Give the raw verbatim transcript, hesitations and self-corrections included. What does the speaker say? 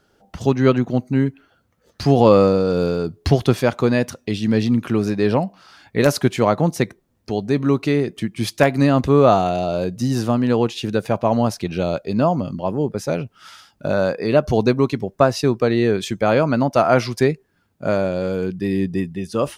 produire du contenu pour, euh, pour te faire connaître et j'imagine closer des gens. Et là, ce que tu racontes, c'est que pour débloquer, tu, tu stagnais un peu à dix à vingt mille euros de chiffre d'affaires par mois, ce qui est déjà énorme. Bravo au passage. Euh, et là, pour débloquer, pour passer au palier supérieur, maintenant, tu as ajouté euh, des, des, des offres